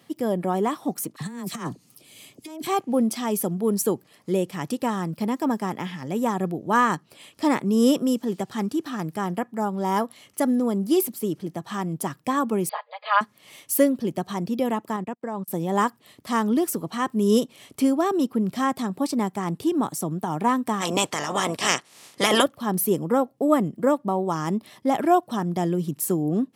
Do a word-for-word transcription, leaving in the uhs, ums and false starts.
ที่เกินร้อยละหกสิบห้าค่ะนายแพทย์บุญชัยสมบูรณ์สุขเลขาธิการคณะกรรมการอาหารและยาระบุว่าขณะนี้มีผลิตภัณฑ์ที่ผ่านการรับรองแล้วจำนวนยี่สิบสี่ผลิตภัณฑ์จากเก้าบริษัทนะคะซึ่งผลิตภัณฑ์ที่ได้รับการรับรองสัญลักษณ์ทางเลือกสุขภาพนี้ถือว่ามีคุณค่าทางโภชนาการที่เหมาะสมต่อร่างกายในแต่ละวันค่ะและลดความเสี่ยงโรคอ้วนโรคเบาหวานและโรคความดันโลหิตสูง